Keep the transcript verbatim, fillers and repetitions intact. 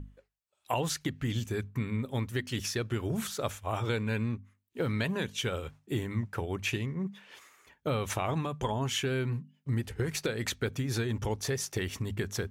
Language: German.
ausgebildeten und wirklich sehr berufserfahrenen Manager im Coaching, Pharmabranche mit höchster Expertise in Prozesstechnik et cetera.